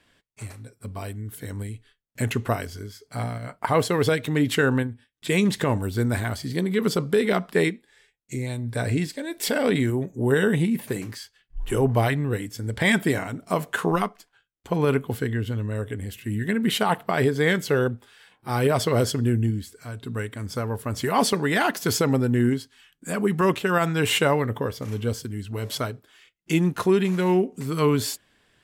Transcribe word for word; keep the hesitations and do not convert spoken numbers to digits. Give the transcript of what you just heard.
and the Biden Family Enterprises. Uh, House Oversight Committee Chairman James Comer is in the House. He's going to give us a big update, and uh, he's going to tell you where he thinks Joe Biden rates in the pantheon of corrupt political figures in American history. You're going to be shocked by his answer. Uh, he also has some new news uh, to break on several fronts. He also reacts to some of the news that we broke here on this show and, of course, on the Just the News website, including though those